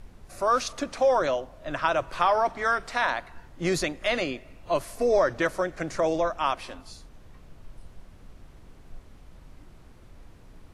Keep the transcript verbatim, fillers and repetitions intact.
First tutorial on how to power up your attack using any of four different controller options.